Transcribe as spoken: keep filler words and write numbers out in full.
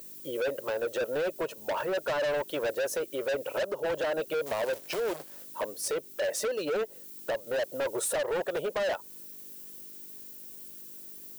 Event manager ने कुछ बाह्य कारणों की वजह से इवेंट रद्द हो जाने के बावजूद हमसे पैसे लिए, तब मैं अपना गुस्सा रोक नहीं पाया।